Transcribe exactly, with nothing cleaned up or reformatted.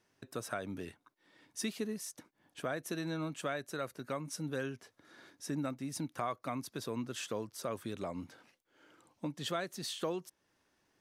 etwas Heimweh. Sicher ist, Schweizerinnen und Schweizer auf der ganzen Welt sind an diesem Tag ganz besonders stolz auf ihr Land. Und die Schweiz ist stolz